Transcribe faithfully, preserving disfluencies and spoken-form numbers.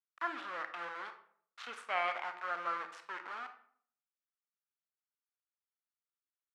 "Come here, Amy," she said after a moment's scrutiny.